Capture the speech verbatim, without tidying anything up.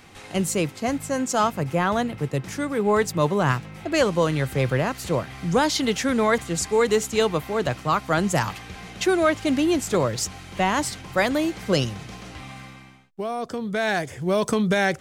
And save ten cents off a gallon with the True Rewards mobile app. Available in your favorite app store. Rush into True North to score this deal before the clock runs out. True North Convenience Stores. Fast, friendly, clean. Welcome back. Welcome back